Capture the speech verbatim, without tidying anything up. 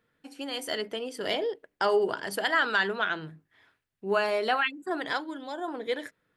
واحد فينا يسأل التاني سؤال او سؤال عن معلومة عامة، ولو عرفها من اول مرة من غير اختيار